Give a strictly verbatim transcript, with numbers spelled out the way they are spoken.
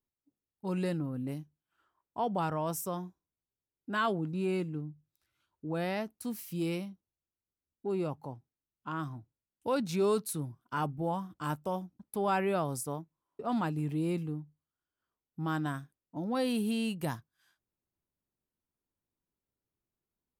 ole na ole. Ọ gbara ọsọ na-awụli elu wee tụfie ụyọkọ ahụ. O ji otu abụọ atọ tụgharịa ọzọ. Ọ maliri elu mana o nweghị ihe ịga